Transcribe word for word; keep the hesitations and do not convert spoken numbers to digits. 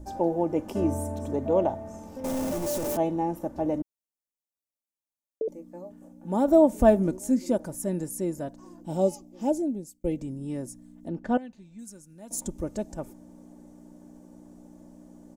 People hold the keys to the dollar. Ministry of Finance, the Parliament. Mother of five, Mexixia Kasende, says that her house hasn't been sprayed in years and currently uses nets to protect her.